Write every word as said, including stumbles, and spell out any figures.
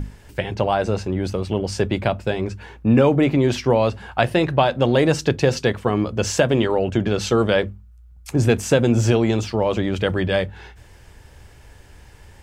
infantilize us and use those little sippy cup things. Nobody can use straws. I think by the latest statistic from the seven-year-old who did a survey is that seven zillion straws are used every day.